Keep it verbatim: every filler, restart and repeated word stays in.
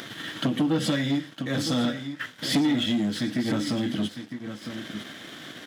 Então toda essa, aí, toda essa, essa sinergia, essa integração entre os